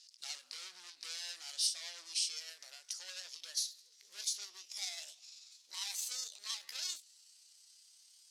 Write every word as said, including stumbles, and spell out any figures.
not a burden we bear, not a sorrow we share, but our toil he does richly repay. Not a fee, not a grief